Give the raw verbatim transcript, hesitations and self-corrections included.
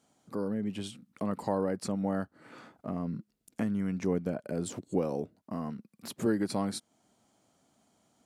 or maybe just on a car ride somewhere, um, and you enjoyed that as well. Um, it's a very good song.